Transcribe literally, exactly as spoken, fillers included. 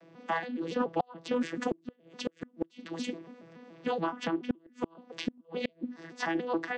反流效果就是重罪，就是无期徒刑，要马上就罚去过瘾，才能够开